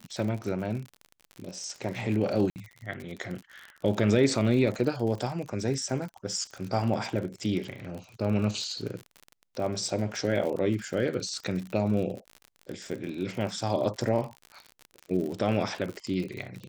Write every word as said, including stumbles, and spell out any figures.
سمك زمان، بس كان حلو قوي. يعني كان هو كان زي صينية كده، هو طعمه كان زي السمك بس كان طعمه أحلى بكتير. يعني هو كان طعمه نفس طعم السمك شوية أو قريب شوية، بس كان طعمه الف... اللحمة نفسها أطرى وطعمه أحلى بكتير يعني.